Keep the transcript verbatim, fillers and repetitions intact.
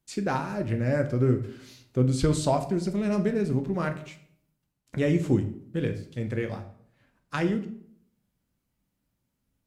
cidade, né? Todo, todo o seu software. Eu falei, não, beleza, eu vou pro marketing. E aí fui. Beleza, entrei lá. Aí eu